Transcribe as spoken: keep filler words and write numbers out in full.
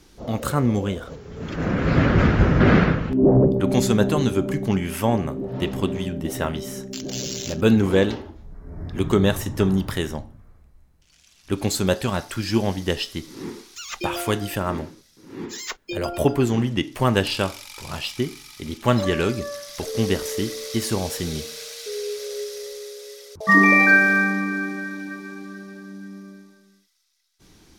en train de mourir. Le consommateur ne veut plus qu'on lui vende des produits ou des services. La bonne nouvelle, le commerce est omniprésent. Le consommateur a toujours envie d'acheter, parfois différemment. Alors proposons-lui des points d'achat pour acheter et des points de dialogue pour converser et se renseigner.